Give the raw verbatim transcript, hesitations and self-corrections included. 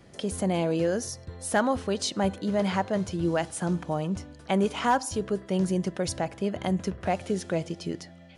case scenarios, some of which might even happen to you at some point, and it helps you put things into perspective and to practice gratitude.